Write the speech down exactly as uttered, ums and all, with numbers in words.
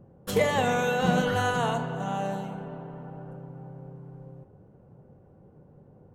Caroline.